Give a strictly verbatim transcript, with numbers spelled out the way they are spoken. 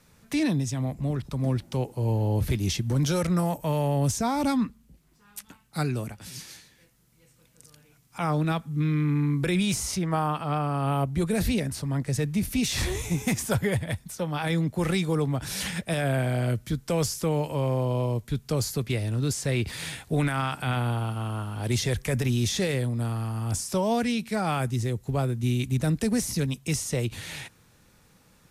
E ne siamo molto molto oh, felici. Buongiorno oh, Sara. Allora, ha una mh, brevissima uh, biografia, insomma, anche se è difficile, visto che insomma hai un curriculum eh, piuttosto, oh, piuttosto pieno. Tu sei una uh, ricercatrice, una storica, ti sei occupata di, di tante questioni e sei